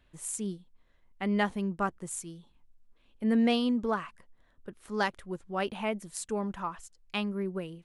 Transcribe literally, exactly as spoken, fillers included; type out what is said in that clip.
The sea, and nothing but the sea. In the main black, but flecked with white heads of storm-tossed, angry waves.